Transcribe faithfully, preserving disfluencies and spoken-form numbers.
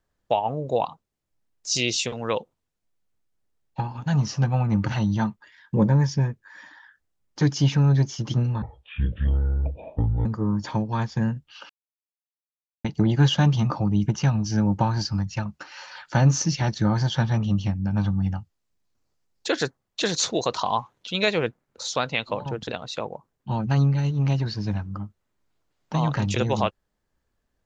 黄瓜、鸡胸肉。哦，那你吃的跟我有点不太一样。我那个是就鸡胸肉就鸡丁嘛，那个炒花生，有一个酸甜口的一个酱汁，我不知道是什么酱，反正吃起来主要是酸酸甜甜的那种味道。就是就是醋和糖，就应该就是酸甜口，就是哦这两个效果。哦，那应该应该就是这两个，但又啊，你感觉我觉得不好